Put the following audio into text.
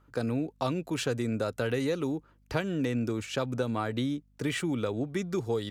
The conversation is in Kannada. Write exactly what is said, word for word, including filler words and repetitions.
ಕನು ಅಂಕುಶದಿಂದ ತಡೆಯಲು ಠಣ್ಣೆಂದು ಶಬ್ದ ಮಾಡಿ ತ್ರಿಶೂಲವು ಬಿದ್ದು ಹೋಯಿತು.